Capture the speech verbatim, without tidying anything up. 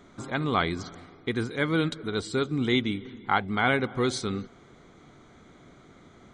analyzed, it is evident that a certain lady had married a person